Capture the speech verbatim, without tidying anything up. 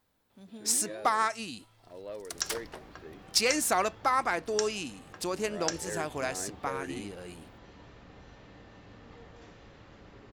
十八亿，减少了八百多亿，昨天融资才回来十八亿而已。